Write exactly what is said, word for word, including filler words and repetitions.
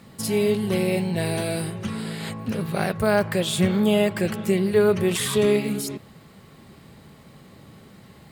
Елена, давай покажи мне, как ты любишь жить.